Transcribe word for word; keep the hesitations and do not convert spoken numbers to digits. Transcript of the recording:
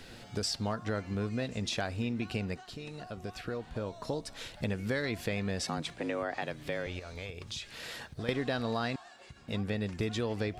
the smart drug movement, and Shaheen became the king of the thrill pill cult and a very famous entrepreneur at a very young age. Later down the line, invented digital vapor